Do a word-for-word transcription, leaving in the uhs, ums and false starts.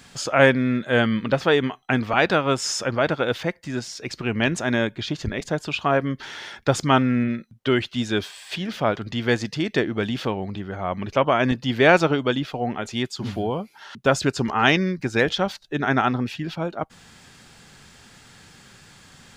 Das ist ein, ähm, und das war eben ein weiteres, ein weiterer Effekt dieses Experiments, eine Geschichte in Echtzeit zu schreiben, dass man durch diese Vielfalt und Diversität der Überlieferungen, die wir haben, und ich glaube, eine diversere Überlieferung als je zuvor, mhm. dass wir zum einen Gesellschaft in einer anderen Vielfalt ab